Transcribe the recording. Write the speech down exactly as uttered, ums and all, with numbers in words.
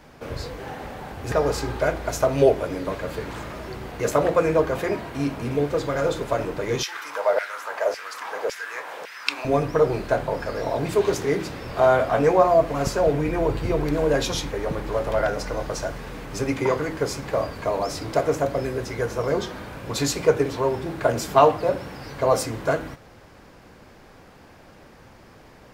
És que la ciutat està molt pendent del que fem. I està molt pendent del que fem i, i moltes vegades t'ho fan notar. Jo he sortit a vegades de casa, vestit de casteller, i m'ho han preguntat pel carrer. Avui feu castells? Uh, aneu a la plaça, avui aneu aquí, avui aneu allà. Això sí que jo m'he trobat a vegades que m'ha passat. És a dir, que jo crec que sí que, que la ciutat està pendent de xiquets de Reus. Potser sí que tens raó tu, que ens falta que la ciutat